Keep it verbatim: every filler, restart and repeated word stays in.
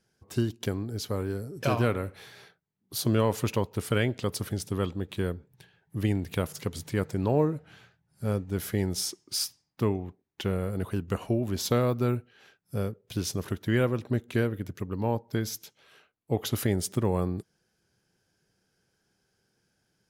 tiken i Sverige tidigare ja. där. Som jag har förstått det förenklat så finns det väldigt mycket vindkraftskapacitet i norr. Det finns stort energibehov i söder. Priserna fluktuerar väldigt mycket, vilket är problematiskt. Och så finns det då en